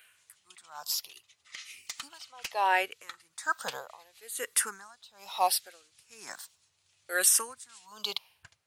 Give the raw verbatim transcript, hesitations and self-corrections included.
Budorovsky. He was my guide and interpreter on a visit to a military hospital in Kiev, where a soldier wounded